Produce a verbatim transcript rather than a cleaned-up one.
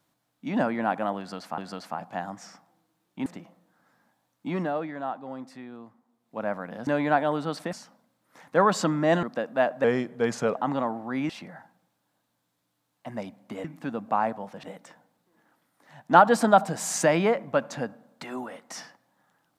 You know you're not going to lose those five, lose those five pounds. You know you're not going to, whatever it is. You know you're not going to lose those fifty. There were some men that, that, that they, they said, I'm going to read this year. And they did through the Bible that it. Not just enough to say it, but to do it.